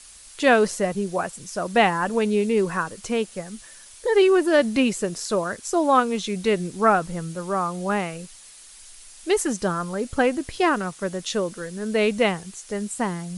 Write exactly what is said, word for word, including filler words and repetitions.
Joe said he wasn't so bad when you knew how to take him, that he was a decent sort so long as you didn't rub him the wrong way. Missus Donnelly played the piano for the children, and they danced and sang.